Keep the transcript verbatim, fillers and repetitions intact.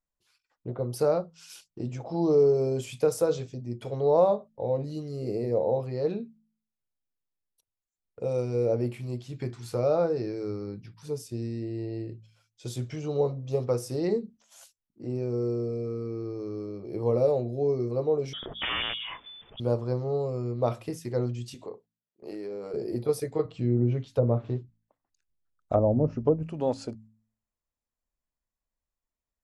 Mais comme ça. Et du coup, euh, suite à ça, j'ai fait des tournois en ligne et en réel, euh, avec une équipe et tout ça. Et euh, du coup, ça s'est ça s'est plus ou moins bien passé. Et, euh, et voilà, en gros, euh, vraiment, le jeu qui m'a vraiment euh, marqué, c'est Call of Duty, quoi. Et, euh, et toi, c'est quoi que, le jeu qui t'a marqué? Alors moi, je suis pas du tout dans cette